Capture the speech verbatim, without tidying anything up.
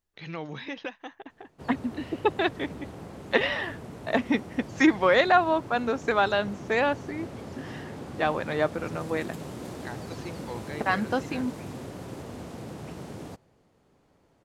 Que no vuela. Si vuela vos cuando se balancea así. Ya bueno, ya, pero no vuela. Canto sin boca y Canto sin